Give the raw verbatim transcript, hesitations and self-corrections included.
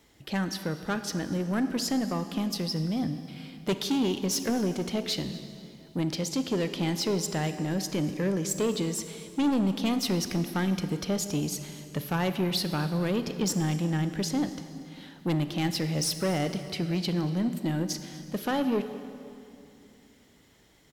accounts for approximately one percent of all cancers in men. The key is early detection. When testicular cancer is diagnosed in the early stages, meaning the cancer is confined to the testes, the five-year survival rate is ninety-nine percent. When the cancer has spread to regional lymph nodes, the five-year